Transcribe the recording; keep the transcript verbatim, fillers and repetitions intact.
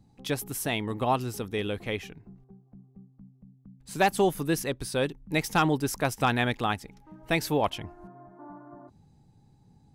just the same, regardless of their location. So that's all for this episode. Next time we'll discuss dynamic lighting. Thanks for watching.